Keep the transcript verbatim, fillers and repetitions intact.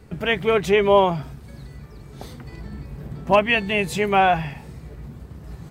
Priključimo pobjednicima